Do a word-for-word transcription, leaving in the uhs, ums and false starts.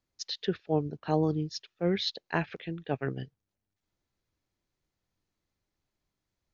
to form the colony's first African government.